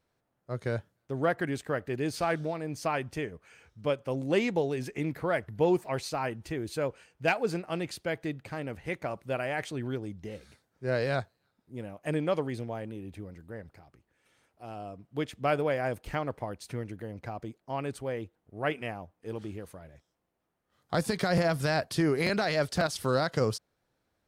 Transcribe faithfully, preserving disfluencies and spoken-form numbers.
Okay. The record is correct. It is side one and side two, but the label is incorrect. Both are side two. So that was an unexpected kind of hiccup that I actually really dig. Yeah, yeah. You know, and another reason why I needed a two hundred gram copy, um, which, by the way, I have Counterparts two hundred gram copy on its way right now. It'll be here Friday. I think I have that too, and I have Test for Echoes.